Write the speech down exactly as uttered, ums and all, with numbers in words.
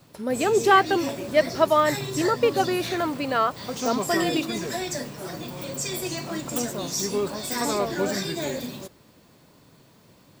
मयं जातं यत् भवान् किमपि गवेषणं विना कम्पनी